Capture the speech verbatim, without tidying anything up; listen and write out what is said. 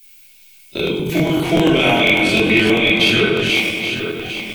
The four core values of the early church.